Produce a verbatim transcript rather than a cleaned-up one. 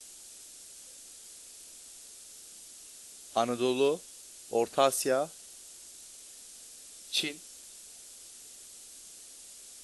Anadolu, Orta Asya, Çin,